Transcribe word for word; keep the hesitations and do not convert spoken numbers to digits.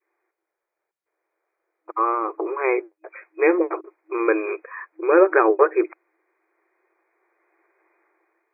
Ờ, cũng hay. Nếu mà mình mới bắt đầu thì